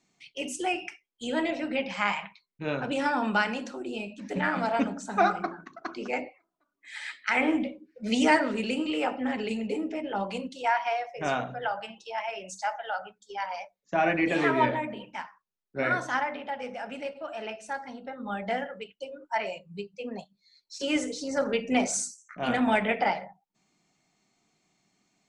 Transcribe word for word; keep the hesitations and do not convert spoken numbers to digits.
It's like even if you get hacked, yeah. अभी हम अंबानी थोड़ी है, कितना हमारा नुकसान होगा, ठीक है? And we are willingly अपना LinkedIn पे लॉगिन किया है, Facebook पे लॉगिन किया है, Insta पे लॉगिन किया है, सारा डेटा दे दिया, सारा डेटा, हाँ सारा डेटा दे दिया. अभी देखो एलेक्सा कहीं पे मर्डर विक्टिम, अरे विक्टिम नहीं, she is she is a witness in a murder trial.